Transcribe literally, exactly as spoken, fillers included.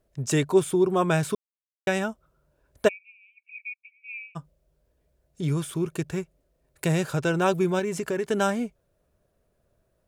जेको सूरु मां महसूसु करे रही आहियां, त इहो सूरु किथे कंहिं ख़तरनाक बीमारीअ जे करे त नाहे?